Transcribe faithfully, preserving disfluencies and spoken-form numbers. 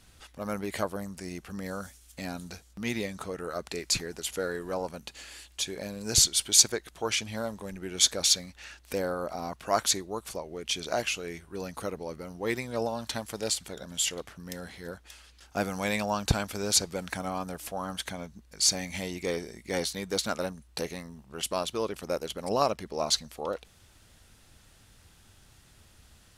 but I'm going to be covering the Premiere and Media Encoder updates here that's very relevant to, and in this specific portion here I'm going to be discussing their uh, proxy workflow, which is actually really incredible. I've been waiting a long time for this. In fact, I'm going to start up Premiere here. I've been waiting a long time for this. I've been kind of on their forums kind of saying, hey, you guys, you guys need this. Not that I'm taking responsibility for that. There's been a lot of people asking for it.